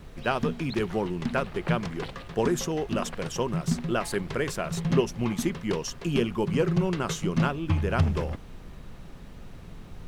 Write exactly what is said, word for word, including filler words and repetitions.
y de voluntad de cambio. Por eso las personas, las empresas, los municipios y el gobierno nacional liderando.